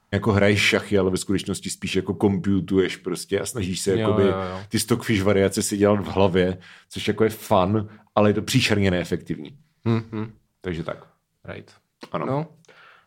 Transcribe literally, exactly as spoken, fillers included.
jako hraješ šachy, ale ve skutečnosti spíš jako komputuješ prostě a snažíš se jo, jakoby jo, jo. ty stockfish variace si dělat v hlavě, což jako je fun, ale je to příšerně neefektivní. Hmm, hmm. Takže tak. Right. Ano. No.